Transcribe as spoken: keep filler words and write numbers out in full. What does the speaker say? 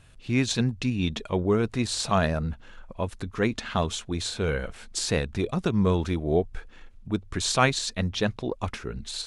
"He is indeed a worthy scion of the great house we serve," said the other Mouldiwarp, with precise and gentle utterance.